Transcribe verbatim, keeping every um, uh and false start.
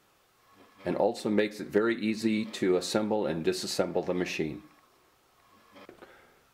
and also makes it very easy to assemble and disassemble the machine.